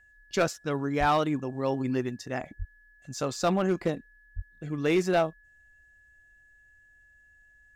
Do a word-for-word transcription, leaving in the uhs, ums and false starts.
just the reality of the world we live in today. And so someone who can, who lays it out